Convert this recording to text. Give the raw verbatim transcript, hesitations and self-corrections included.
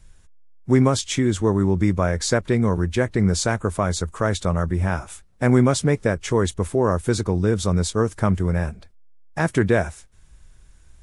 We must choose where we will be by accepting or rejecting the sacrifice of Christ on our behalf, and we must make that choice before our physical lives on this earth come to an end. After death.